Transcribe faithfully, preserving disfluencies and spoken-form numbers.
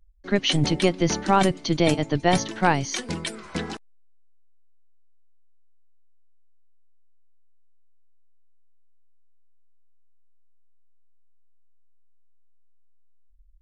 Description to get this product today at the best price.